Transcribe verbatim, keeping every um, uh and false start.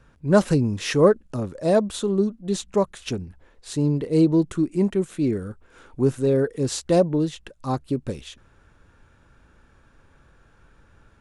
Nothing short of absolute destruction seemed able to interfere with their established occupation.